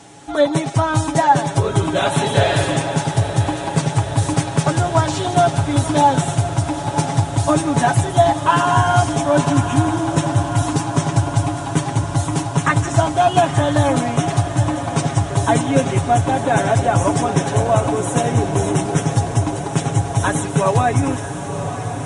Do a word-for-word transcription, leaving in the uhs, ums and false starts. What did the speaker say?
Pè ní founder. Olùdásílẹ̀. Olúwaṣínà Peters. Olùdásílẹ̀ Afrojuju. Àti sọtẹ́lẹ̀ tẹ́lẹ̀ rí. Ayé òde pátá dáradà ọ̀pọ̀ lè fọwọ́ aago sẹ́yìn mú. Àsìkò àwa yóò.